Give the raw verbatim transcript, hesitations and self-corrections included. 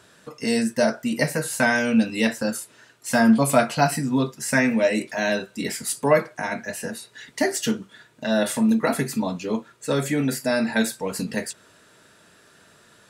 is that the S F Sound and the S F Sound buffer classes work the same way as the S F Sprite and S F Texture uh, from the graphics module. So if you understand how sprites and texture